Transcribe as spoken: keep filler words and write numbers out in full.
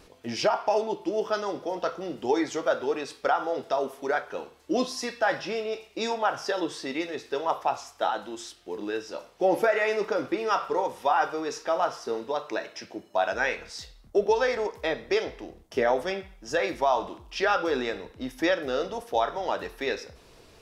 Já Paulo Turra não conta com dois jogadores para montar o Furacão. O Cittadini e o Marcelo Cirino estão afastados por lesão. Confere aí no campinho a provável escalação do Atlético Paranaense. O goleiro é Bento, Kelvin, Zé Ivaldo, Thiago Heleno e Fernando formam a defesa.